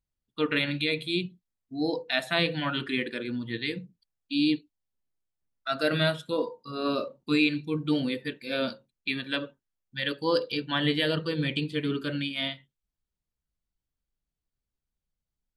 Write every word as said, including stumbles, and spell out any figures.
को ट्रेन किया कि वो ऐसा एक मॉडल क्रिएट करके मुझे दे कि अगर मैं उसको अ, कोई इनपुट दूं या फिर अ, कि मतलब मेरे को एक मान लीजिए अगर कोई मीटिंग शेड्यूल करनी है।